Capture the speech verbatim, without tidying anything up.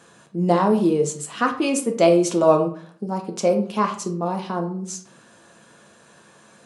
Now he is as happy as the day's long, like a tame cat in my hands.